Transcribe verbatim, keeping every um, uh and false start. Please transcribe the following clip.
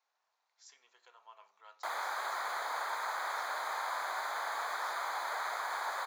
significant amount of grunts.